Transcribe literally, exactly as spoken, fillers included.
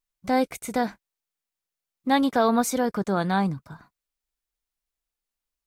退屈だ。何か面白いことはないのか？